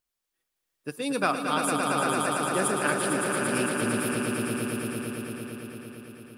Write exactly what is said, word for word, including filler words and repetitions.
The thing about Casa de Papel is it doesn't actually create anything.